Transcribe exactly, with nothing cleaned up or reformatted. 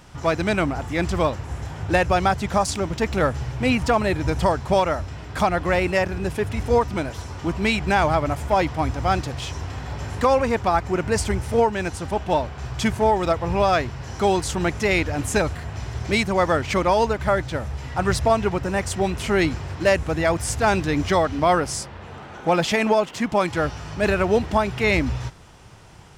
by the minimum at the interval. Led by Matthew Costello in particular, Meath dominated the third quarter. Conor Gray netted in the fifty-fourth minute, with Meath now having a five-point advantage. Galway hit back with a blistering four minutes of football, two forward that were high, goals from McDade and Silk. Meath, however, showed all their character and responded with the next one three, led by the outstanding Jordan Morris. While a Shane Walsh two-pointer made it a one-point game,